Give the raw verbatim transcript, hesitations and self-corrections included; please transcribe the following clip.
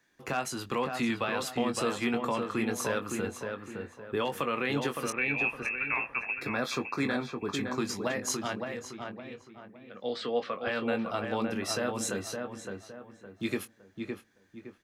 Podcast is brought to you by our sponsors, Unicorn Cleaning Services. They offer a range of commercial cleaning, which includes lets and and also offer ironing and laundry services. You can you can you can